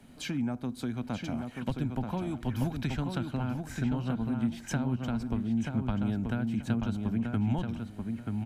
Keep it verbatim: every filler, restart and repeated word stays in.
czyli na to, co ich otacza. O tym pokoju po dwóch tysiącach lat, można powiedzieć, cały czas powinniśmy pamiętać i cały czas powinniśmy modlić.